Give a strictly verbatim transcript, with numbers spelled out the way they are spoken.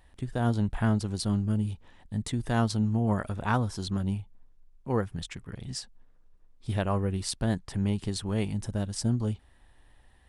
two thousand pounds of his own money, and two thousand more of Alice's money, or of Mister Gray's, he had already spent to make his way into that assembly.